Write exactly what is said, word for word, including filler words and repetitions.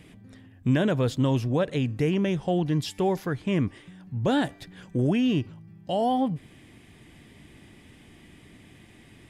None of us knows what a day may hold in store for him, but we all